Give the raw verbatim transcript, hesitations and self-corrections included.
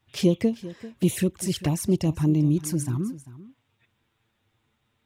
Kirke, wie fügt sich das mit der Pandemie zusammen?